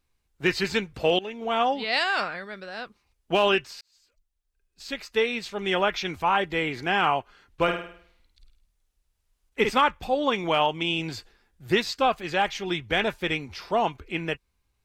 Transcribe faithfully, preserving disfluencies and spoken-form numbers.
This isn't polling well? Yeah, I remember that. Well, it's six days from the election, five days now, but it's not polling well means this stuff is actually benefiting Trump in that